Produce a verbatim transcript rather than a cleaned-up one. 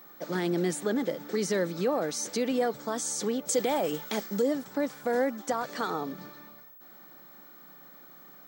Langham is limited. Reserve your Studio Plus suite today at live preferred dot com.